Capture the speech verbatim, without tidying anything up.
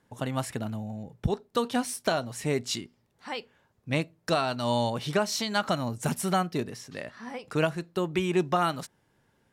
わかりますけど、あのポッドキャスターの聖地、はい、メッカの東中野の雑談というですね、はい、クラフトビールバーの